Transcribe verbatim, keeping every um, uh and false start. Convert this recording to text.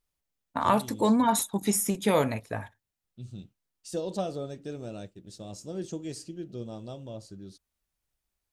Artık İlginç. onlar sofistike örnekler. İşte o tarz örnekleri merak etmiştim aslında ve çok eski bir dönemden bahsediyorsun.